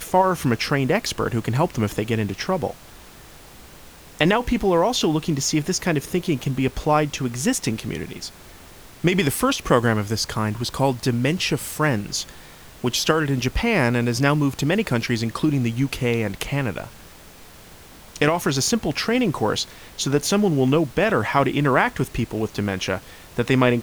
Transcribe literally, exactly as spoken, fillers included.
far from a trained expert who can help them if they get into trouble. And now people are also looking to see if this kind of thinking can be applied to existing communities. Maybe the first program of this kind was called Dementia Friends, which started in Japan and has now moved to many countries, including the U K and Canada. It offers a simple training course so that someone will know better how to interact with people with dementia that they might